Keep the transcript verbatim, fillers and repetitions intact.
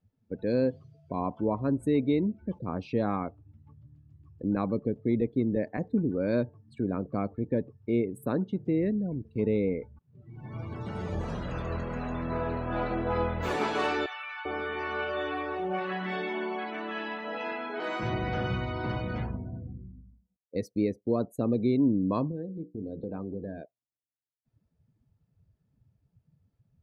ට පාප් වහන්සේගෙන් ප්‍රකාශයක්. නවක ක්‍රීඩකින්ද ඇතුළුව ශ්‍රී ලංකා ක්‍රිකට් ඒ සංචිතය නම් කෙරේ. එස් බී එස් පුවත් සමගින් මම නිපුණ දොඩංගොඩ.